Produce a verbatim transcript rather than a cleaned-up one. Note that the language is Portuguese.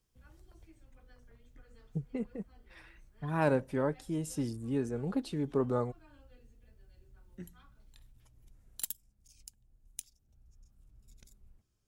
Cara, pior que esses dias, eu nunca tive problema.